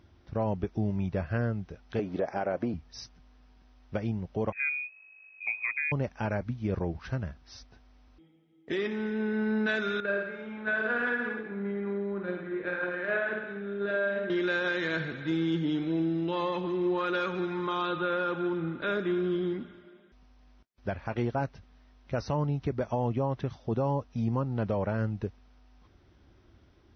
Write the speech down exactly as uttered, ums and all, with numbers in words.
را به او میدهند غیر عربی است و این قرآن عربی روشن است. ان الذين لا يؤمنون بآيات الله لا يهديهم الله ولهم عذاب أليم. در حقیقت کسانی که به آیات خدا ایمان ندارند